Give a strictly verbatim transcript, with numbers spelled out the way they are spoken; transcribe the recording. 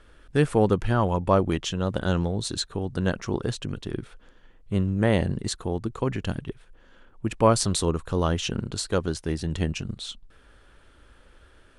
Therefore, the power by which in other animals is called the natural estimative, in man is called the cogitative, which by some sort of collation discovers these intentions.